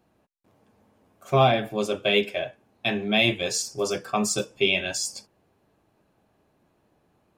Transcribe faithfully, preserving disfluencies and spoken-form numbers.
Clive was a baker and Mavis was a concert pianist.